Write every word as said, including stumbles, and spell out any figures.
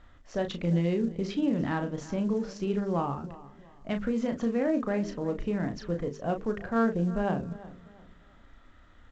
Such a canoe is hewn out of a single cedar log, and presents a very graceful appearance with its upward curving bow.